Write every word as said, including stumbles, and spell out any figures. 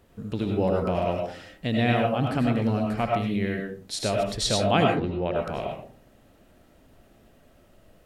blue water bottle, and now I'm coming along copying your stuff to sell my blue water bottle.